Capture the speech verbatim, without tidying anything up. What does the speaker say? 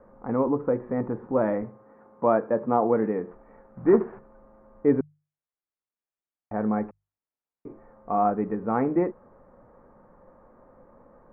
I know it looks like Santa's sleigh, but that's not what it is. This is a I had my uh, they designed it